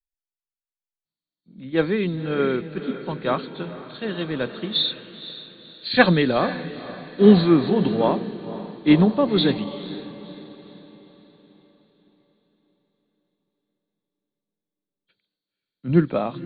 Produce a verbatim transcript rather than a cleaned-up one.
il y avait une petite pancarte très révélatrice. « Fermez-la, on veut vos droits et non pas vos avis. » Nulle part.